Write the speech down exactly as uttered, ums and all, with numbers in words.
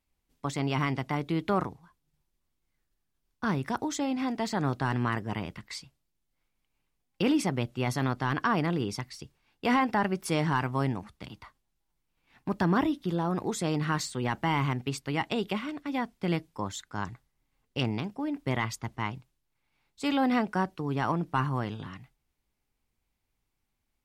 Sepposen ja häntä täytyy torua. Aika usein häntä sanotaan Margaretaksi. Elisabettia sanotaan aina Liisaksi, ja hän tarvitsee harvoin nuhteita. Mutta Marikilla on usein hassuja päähänpistoja, eikä hän ajattele koskaan, ennen kuin perästäpäin. Silloin hän katuu ja on pahoillaan.